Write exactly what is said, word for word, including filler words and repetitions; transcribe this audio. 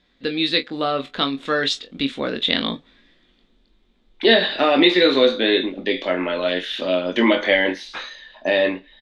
the music love come first before the channel? Yeah, uh, music has always been a big part of my life uh, through my parents, and